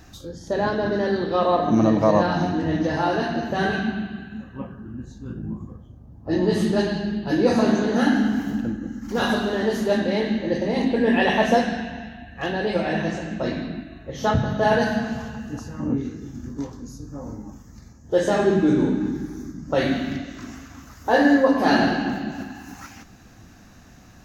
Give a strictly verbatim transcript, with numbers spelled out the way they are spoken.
السلامة من الغرر من الغرر من الجهالة. الثاني النسبة أن يخرج منها، نأخذ منها نسبة بين الاثنين كل على حسب عمله وعلى حسب. طيب الشرط الثالث تساوي البذور. طيب الوكالة